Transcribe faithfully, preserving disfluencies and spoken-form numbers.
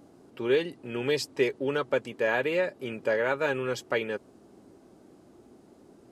Torell només té una petita àrea integrada en un espai natural.